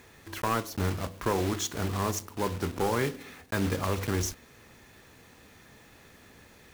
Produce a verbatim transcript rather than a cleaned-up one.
Tribesmen approached and asked what the boy and the alchemist